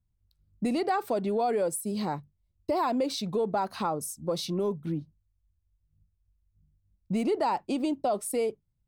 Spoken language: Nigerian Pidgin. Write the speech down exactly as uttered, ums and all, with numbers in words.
The leader for the warriors see her, tell her make she go back house, but she no gree. The leader even talk say